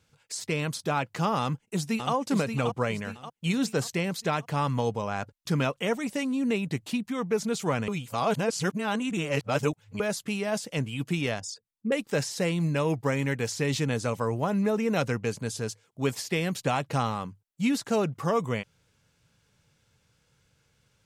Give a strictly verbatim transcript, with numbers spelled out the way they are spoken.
Stamps dot com is the um, ultimate the, no-brainer. The, Use the Stamps dot com mobile app to mail everything you need to keep your business running. U S P S and U P S. Make the same no-brainer decision as over one million other businesses with Stamps dot com. Use code PROGRAM.